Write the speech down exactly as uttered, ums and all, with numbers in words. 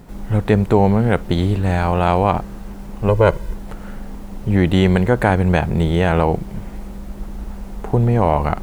เราเตรียมตัวมาตั้งแต่ปีที่แล้วแล้วอะแล้วแบบอยู่ดีมันก็กลายเป็นแบบนี้อะเราพูดไม่ออกอะ